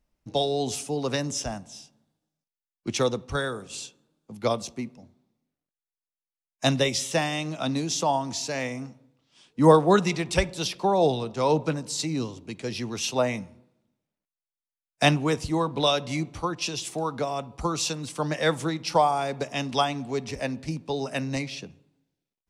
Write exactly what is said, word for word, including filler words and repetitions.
bowls full of incense, which are the prayers of God's people. And they sang a new song saying, you are worthy to take the scroll and to open its seals because you were slain. And with your blood you purchased for God persons from every tribe and language and people and nation.